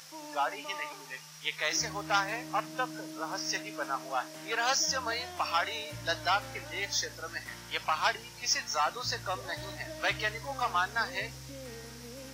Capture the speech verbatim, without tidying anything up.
गाड़ी ही नहीं मिलेगी। ये कैसे होता है, अब तक रहस्य ही बना हुआ है। ये रहस्यमय पहाड़ी लद्दाख के लेह क्षेत्र में है। ये पहाड़ी किसी जादू से कम नहीं है। वैज्ञानिकों का मानना है